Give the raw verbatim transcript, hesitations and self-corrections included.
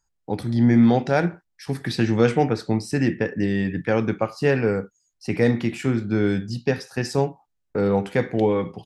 entre guillemets, mental, je trouve que ça joue vachement parce qu'on le sait, des, pé- des, des périodes de partiel, euh, c'est quand même quelque chose de d'hyper stressant, euh, en tout cas pour, euh, pour